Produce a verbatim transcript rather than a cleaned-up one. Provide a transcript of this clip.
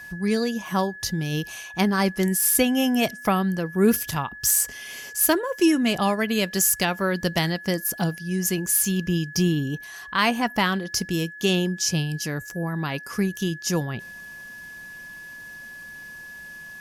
really helped me, and I've been singing it from the rooftops. Some of you may already have discovered the benefits of using C B D. I have found it to be a game changer for my creaky joint.